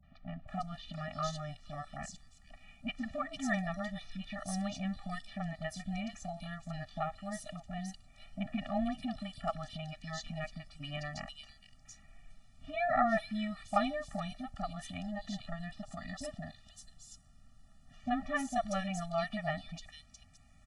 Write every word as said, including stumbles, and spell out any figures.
and published in my online storefront. It's important to remember this feature only imports from the designated folder when the software is open and can only complete publishing if you are connected to the Internet. Here are a few finer points of publishing that can further support your business. Sometimes uploading a large event takes